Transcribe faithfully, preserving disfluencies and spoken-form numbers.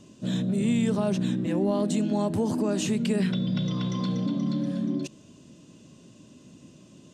Mirage, miroir, dis-moi pourquoi je suis que